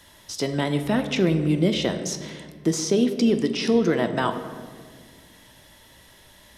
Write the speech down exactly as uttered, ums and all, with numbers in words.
In manufacturing munitions, the safety of the children at Mount